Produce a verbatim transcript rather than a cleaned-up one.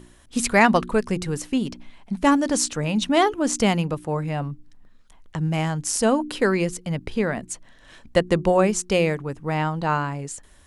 He scrambled quickly to his feet and found that a strange man was standing before him, a man so curious in appearance that the boy stared with round eyes.